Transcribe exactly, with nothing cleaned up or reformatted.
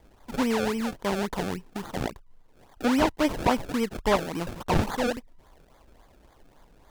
Hej, den kommer ihåg. Låt mig faktiskt barn, alltså